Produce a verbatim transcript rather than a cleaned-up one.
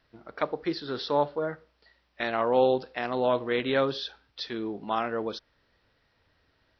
a couple pieces of software and our old analog radios to monitor what's